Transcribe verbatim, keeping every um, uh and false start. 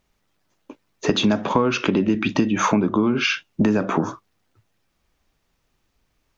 C'est une approche que les députés du Front de gauche désapprouvent.